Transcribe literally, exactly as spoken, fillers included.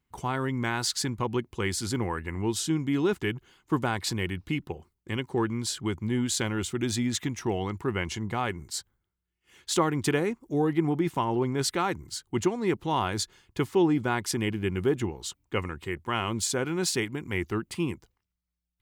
Requiring masks in public places in Oregon will soon be lifted for vaccinated people, in accordance with new Centers for Disease Control and Prevention guidance. Starting today, Oregon will be following this guidance, which only applies to fully vaccinated individuals, Governor Kate Brown said in a statement May thirteenth.